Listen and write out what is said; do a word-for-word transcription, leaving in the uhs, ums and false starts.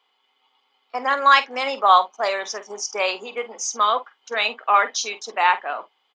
And unlike many ball players of his day, he didn't smoke, drink, or chew tobacco.